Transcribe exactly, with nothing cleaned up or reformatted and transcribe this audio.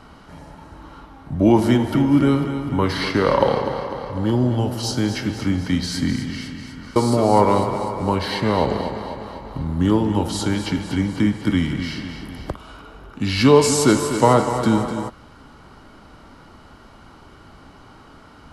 Boaventura Machel, mil novecentos e trinta e seis. Samora Machel, mil novecentos e trinta e três. Josefate